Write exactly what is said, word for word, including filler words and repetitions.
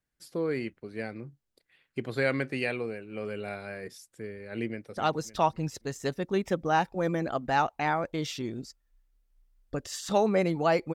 esto y pues ya, ¿no? Y pues obviamente ya lo de lo de la este alimentación. I was talking specifically to Black women about our issues, but so many white